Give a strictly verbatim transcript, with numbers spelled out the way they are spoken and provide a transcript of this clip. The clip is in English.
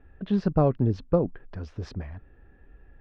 What is about in his boat, does this man?